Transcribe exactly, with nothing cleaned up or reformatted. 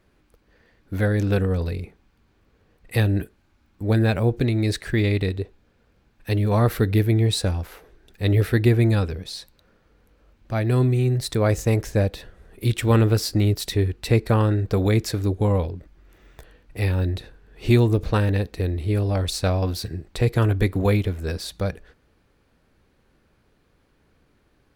very literally. And when that opening is created, and you are forgiving yourself, and you're forgiving others, by no means do I think that each one of us needs to take on the weights of the world and heal the planet and heal ourselves and take on a big weight of this, but